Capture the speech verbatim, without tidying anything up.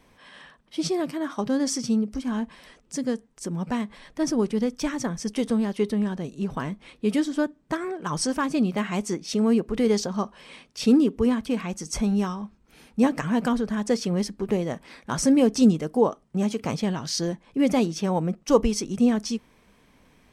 所以现在看到好多的事情，你不晓得这个怎么办，但是我觉得家长是最重要最重要的一环。也就是说，当老师发现你的孩子行为有不对的时候，请你不要替孩子撑腰，你要赶快告诉他这行为是不对的，老师没有记你的过，你要去感谢老师，因为在以前我们作弊是一定要记